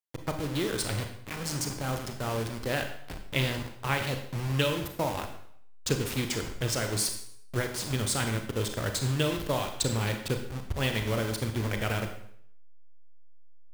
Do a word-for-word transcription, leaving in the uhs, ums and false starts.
a couple of years, I had thousands and thousands of dollars in debt, and I had no thought to the future as I was, you know, signing up for those cards. No thought to my to planning what I was going to do when I got out of